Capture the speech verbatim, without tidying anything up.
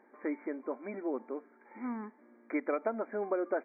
seiscientos mil votos, mm. que tratando de hacer un balotaje